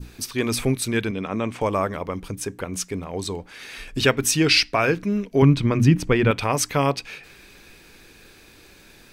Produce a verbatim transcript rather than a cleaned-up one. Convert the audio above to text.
Das funktioniert in den anderen Vorlagen aber im Prinzip ganz genauso. Ich habe jetzt hier Spalten und man sieht es bei jeder Taskcard,